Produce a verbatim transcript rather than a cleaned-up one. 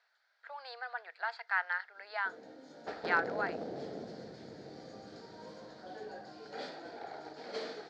พรุ่งนี้มันวันหยุดราชการนะรู้หรือยังยาวด้วย